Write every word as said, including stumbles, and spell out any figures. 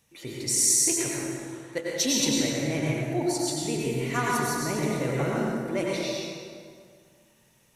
It is despicable that gingerbread men are forced to live in houses made of their own flesh.